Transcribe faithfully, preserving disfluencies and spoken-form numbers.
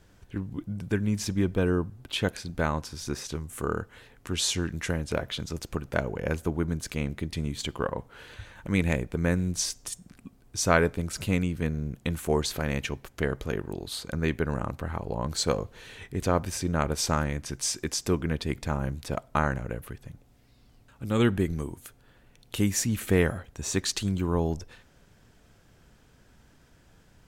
There, there needs to be a better checks and balances system for for certain transactions. Let's put it that way. As the women's game continues to grow, I mean, hey, the men's t- side of things can't even enforce financial fair play rules, and they've been around for how long? So it's obviously not a science. It's it's still going to take time to iron out everything. Another big move, Casey Fair, the sixteen-year-old